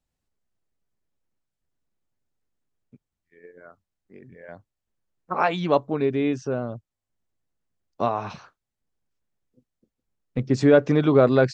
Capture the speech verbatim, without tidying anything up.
Ni idea, ni idea. Ay, iba a poner esa. Ah, ¿en qué ciudad tiene lugar la